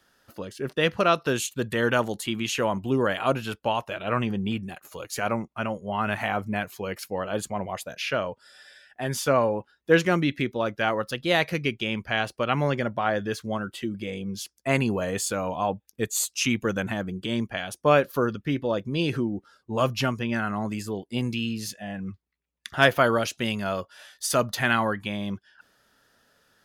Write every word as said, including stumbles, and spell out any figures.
Netflix. If they put out the the Daredevil T V show on Blu-ray, I would have just bought that. I don't even need Netflix. I don't I don't want to have Netflix for it. I just want to watch that show. And so there's going to be people like that where it's like, yeah, I could get Game Pass, but I'm only going to buy this one or two games anyway. So I'll, it's cheaper than having Game Pass. But for the people like me who love jumping in on all these little indies and Hi-Fi Rush being a sub ten hour game,